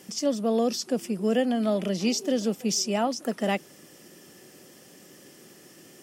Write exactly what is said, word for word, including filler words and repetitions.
Si els valors que figuren en els registres oficials de caràcter